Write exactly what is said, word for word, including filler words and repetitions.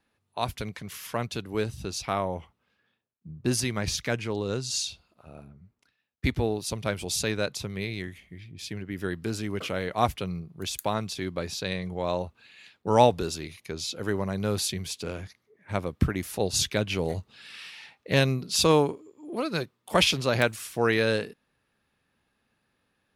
often confronted with is how busy my schedule is. Um, people sometimes will say that to me. You, you seem to be very busy, which I often respond to by saying, well, we're all busy, because everyone I know seems to have a pretty full schedule. And so one of the questions I had for you,